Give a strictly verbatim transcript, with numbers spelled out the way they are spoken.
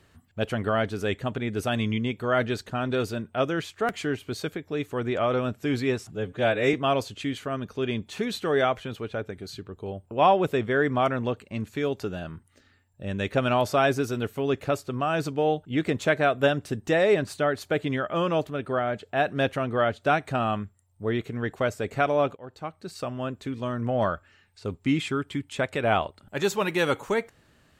Metron Garage is a company designing unique garages, condos, and other structures specifically for the auto enthusiast. They've got eight models to choose from, including two-story options, which I think is super cool, all with a very modern look and feel to them. And they come in all sizes, and they're fully customizable. You can check out them today and start speccing your own ultimate garage at metron garage dot com, where you can request a catalog or talk to someone to learn more. So be sure to check it out. I just want to give a quick